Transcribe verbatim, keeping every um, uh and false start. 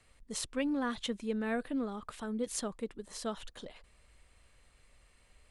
The spring latch of the American lock found its socket with a soft click.